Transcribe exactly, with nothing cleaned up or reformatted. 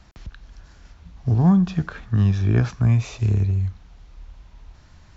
лунтик неизвестные серии